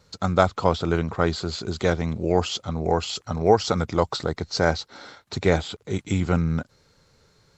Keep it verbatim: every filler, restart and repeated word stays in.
and that cost of living crisis is getting worse and worse and worse, and it looks like it's set to get even